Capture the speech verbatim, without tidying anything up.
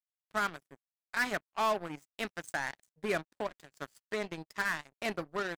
promises. I have always emphasized the importance of spending time in the Word